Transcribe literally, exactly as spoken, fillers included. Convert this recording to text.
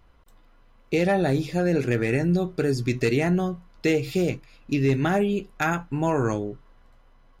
Era la hija del reverendo presbiteriano T. G. y de Mary A. Morrow.